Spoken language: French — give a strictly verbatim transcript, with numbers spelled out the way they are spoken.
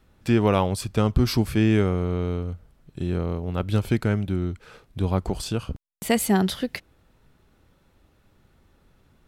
Et voilà, on s'était un peu chauffé euh, et euh, on a bien fait quand même de, de raccourcir. Ça, c'est un truc